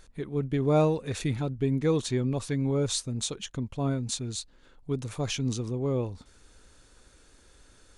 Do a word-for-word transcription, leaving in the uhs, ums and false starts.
It would be well if he had been guilty of nothing worse than such compliances with the fashions of the world.